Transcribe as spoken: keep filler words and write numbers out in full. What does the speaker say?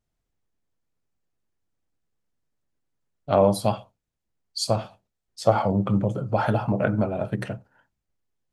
اه صح. صح. صح، وممكن برضه البحر الأحمر أجمل على فكرة.